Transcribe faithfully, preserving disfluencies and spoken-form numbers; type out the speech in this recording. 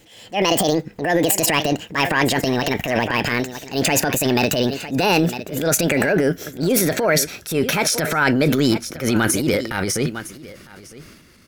They're meditating. Grogu gets distracted by a frog jumping like in a, because they're like by a pond, and he tries focusing and meditating. Then his little stinker Grogu uses the Force to catch the frog mid-leap because he wants to eat it, obviously.